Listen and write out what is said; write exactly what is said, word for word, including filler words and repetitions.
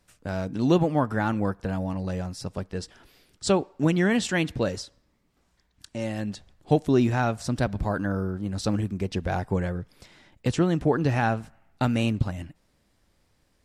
uh, a little bit more groundwork that I want to lay on stuff like this. So when you're in a strange place, and hopefully you have some type of partner, or, you know, someone who can get your back or whatever, it's really important to have a main plan.